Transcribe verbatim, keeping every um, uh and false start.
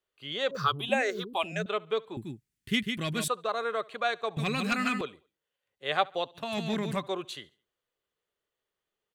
କିଏ ଭାବିଲା ଏହି ପଣ୍ୟ ଦ୍ରବ୍ୟକୁ ଠିକ୍ ପ୍ରବେଶ ଦ୍ୱାରରେ ରଖିବା ଏକ ଭଲ ଧାରଣା ବୋଲି? ଏହା ପଥ ଅବରୋଧ କରୁଛି।